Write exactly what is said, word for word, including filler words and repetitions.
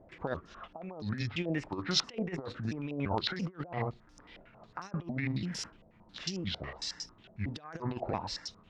I'm going to lead you in this purchase. Say this to me in your heart. Say, dear God, I believe Jesus, you died on the cross